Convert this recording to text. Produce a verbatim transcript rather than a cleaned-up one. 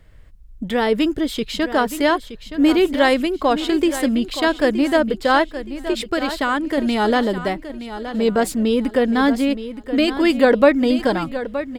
Driving प्रशिक्षक आसेआ मेरे ड्राइविंग कौशल दी समीक्षा करने दा बिचार किश परेशान करने आह्‌ला लगदा ऐ। में बस्स मेद करनां जे में कोई गड़बड़ नेईं करां।